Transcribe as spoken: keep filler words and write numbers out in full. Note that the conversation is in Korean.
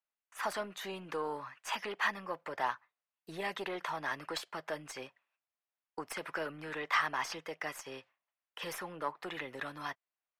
서점 주인도 책을 파는 것보다 이야기를 더 나누고 싶었던지 우체부가 음료를 다 마실 때까지 계속 넋두리를 늘어놓았다.